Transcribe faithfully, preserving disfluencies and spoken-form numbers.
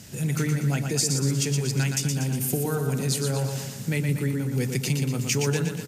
An agreement like this in the region was nineteen ninety-four, when Israel made an agreement with the Kingdom of Jordan